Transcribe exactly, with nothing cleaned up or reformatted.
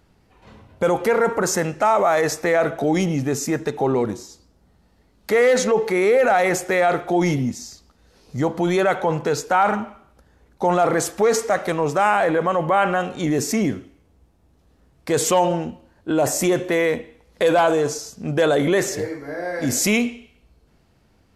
Pero ¿qué representaba este arco iris de siete colores? ¿Qué es lo que era este arco iris? Yo pudiera contestar con la respuesta que nos da el hermano Branham y decir que son las siete edades de la iglesia. Amen. Y sí,